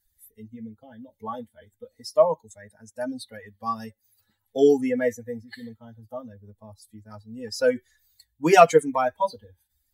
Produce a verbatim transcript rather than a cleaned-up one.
in humankind, not blind faith, but historical faith, as demonstrated by all the amazing things that humankind has done over the past few thousand years. So we are driven by a positive.